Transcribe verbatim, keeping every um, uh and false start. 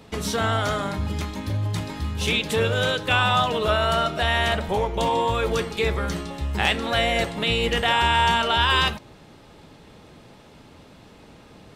Son, she took all the love that a poor boy would give her and left me to die like